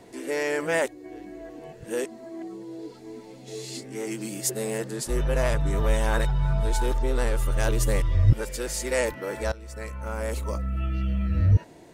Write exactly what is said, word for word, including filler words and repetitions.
You hear me? Hey. Yeah, you be staying just sleep it happy away on it. Just sleep me laying for y'all stand. Let's just see that, boy. Y'all stand. Alright, what?